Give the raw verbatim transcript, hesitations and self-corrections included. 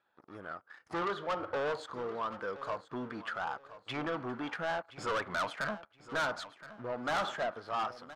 You know, there was one old school one though called Booby Trap. Do you know Booby Trap? Is it like Mousetrap? No, it's well, Mousetrap is awesome.